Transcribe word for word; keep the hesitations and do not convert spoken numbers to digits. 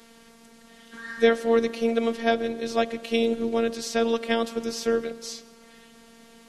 Therefore the kingdom of heaven is like a king who wanted to settle accounts with his servants.